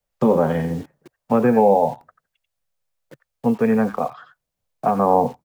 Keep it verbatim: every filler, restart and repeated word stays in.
そうだね。まあでも、本当になんか、あの、